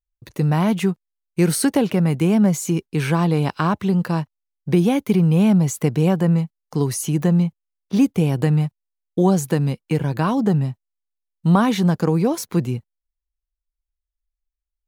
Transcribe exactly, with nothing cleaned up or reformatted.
apti medžių ir sutelkėme dėmesį į žaliąją aplinką, bei ją tyrinėjame stebėdami, klausydami, lytėdami, uosdami ir ragaudami, mažina kraujospūdį?